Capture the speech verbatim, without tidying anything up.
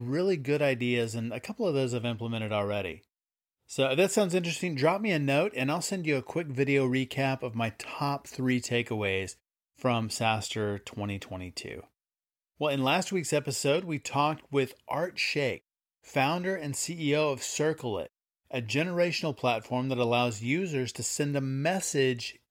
really good ideas, and a couple of those I've implemented already. So if that sounds interesting, drop me a note and I'll send you a quick video recap of my top three takeaways from SaaStr twenty twenty-two. Well, in last week's episode, we talked with Art Shake, founder and C E O of Circle It, a generational platform that allows users to send a message